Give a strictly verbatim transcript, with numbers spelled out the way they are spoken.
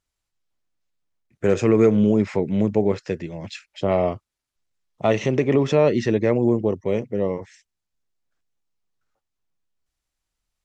pero eso lo veo muy, fo- muy poco estético, macho. O sea, hay gente que lo usa y se le queda muy buen cuerpo, ¿eh? Pero